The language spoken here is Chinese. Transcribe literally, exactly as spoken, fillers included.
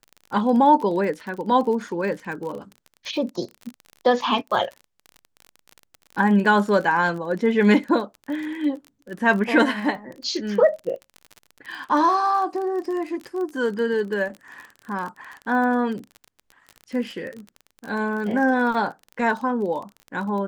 然后猫狗我也猜过，猫狗鼠我也猜过了。是的，都猜过了。啊，你告诉我答案吧，我确实没有，我猜不出来。嗯、是兔子。嗯、哦，对对对，是兔子，对对对。好，嗯，确实，嗯，那该换我，然后